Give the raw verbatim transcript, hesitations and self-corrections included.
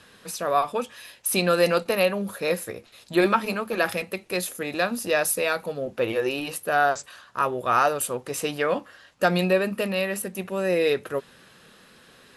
los trabajos, sino de no tener un jefe. Yo imagino que la gente que es freelance, ya sea como periodistas, abogados o qué sé yo, también deben tener este tipo de problemas